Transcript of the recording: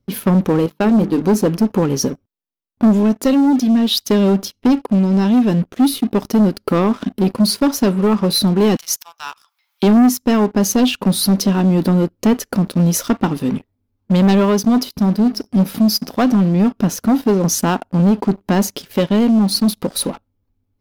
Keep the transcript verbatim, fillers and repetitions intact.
forme pour les femmes et de beaux abdos pour les hommes. On voit tellement d'images stéréotypées qu'on en arrive à ne plus supporter notre corps et qu'on se force à vouloir ressembler à des standards. Et on espère au passage qu'on se sentira mieux dans notre tête quand on y sera parvenu. Mais malheureusement, tu t'en doutes, on fonce droit dans le mur parce qu'en faisant ça, on n'écoute pas ce qui fait réellement sens pour soi.